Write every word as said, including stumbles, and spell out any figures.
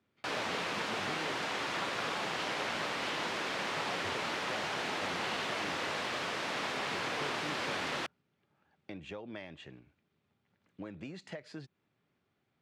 And Joe Manchin, when these Texas